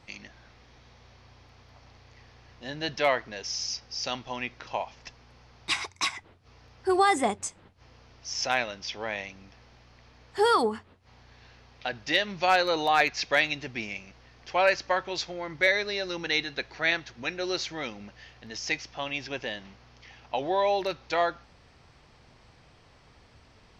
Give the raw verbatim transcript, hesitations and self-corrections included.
In the darkness, some pony coughed. Who was it? Silence rang. Who? A dim violet light sprang into being. Twilight Sparkle's horn barely illuminated the cramped, windowless room and the six ponies within. A world of dark